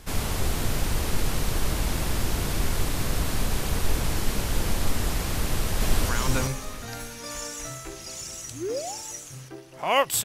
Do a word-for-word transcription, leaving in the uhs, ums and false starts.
Halt!